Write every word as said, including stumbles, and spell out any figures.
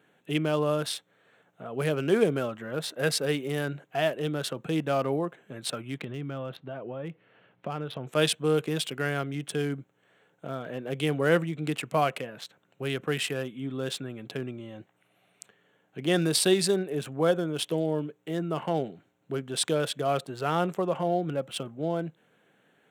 email us. Uh, we have a new email address, san at msop dot org, and so you can email us that way. Find us on Facebook, Instagram, YouTube, uh, and again, wherever you can get your podcast. We appreciate you listening and tuning in. Again, this season is Weathering the Storm in the Home. We've discussed God's design for the home in episode one.